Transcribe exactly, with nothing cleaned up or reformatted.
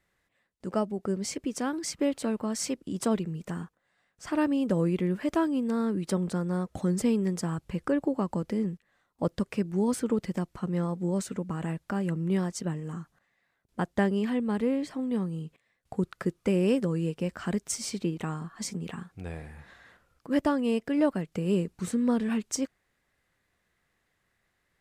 누가복음 십이 장 십일 절과 십이 절입니다. 사람이 너희를 회당이나 위정자나 권세 있는 자 앞에 끌고 가거든 어떻게 무엇으로 대답하며 무엇으로 말할까 염려하지 말라. 마땅히 할 말을 성령이 곧 그때에 너희에게 가르치시리라 하시니라. 네. 회당에 끌려갈 때에 무슨 말을 할지